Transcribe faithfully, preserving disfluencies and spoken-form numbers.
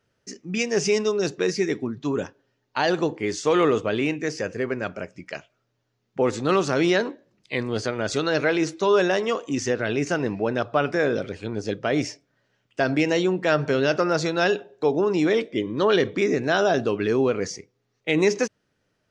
Viene siendo una especie de cultura, algo que solo los valientes se atreven a practicar. Por si no lo sabían, en nuestra nación hay rallies todo el año y se realizan en buena parte de las regiones del país. También hay un campeonato nacional con un nivel que no le pide nada al W R C. En este